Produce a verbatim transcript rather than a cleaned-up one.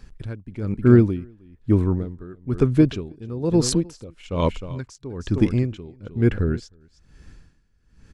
It had begun early, you'll remember, with a vigil in a little sweetstuff shop next door to the Angel at Midhurst.